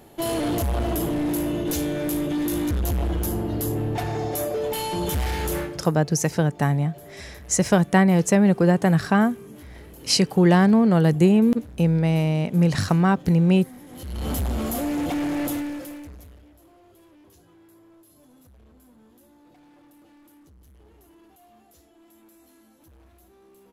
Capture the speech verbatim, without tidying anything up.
חב"ד הוא ספר התניא. ספר התניא יוצא מנקודת הנחה שכולנו נולדים עם uh, מלחמה פנימית.